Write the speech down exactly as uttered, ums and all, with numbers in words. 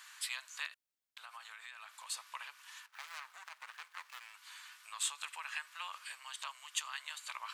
siente la mayoría de las cosas. Por ejemplo, hay alguna, por ejemplo, que nosotros, por ejemplo, hemos estado muchos años trabajando